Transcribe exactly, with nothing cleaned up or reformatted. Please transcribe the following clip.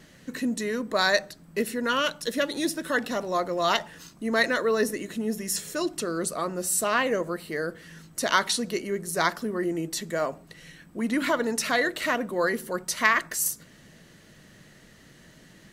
you can do, but if you're not, if you haven't used the card catalog a lot, you might not realize that you can use these filters on the side over here to actually get you exactly where you need to go. We do have an entire category for tax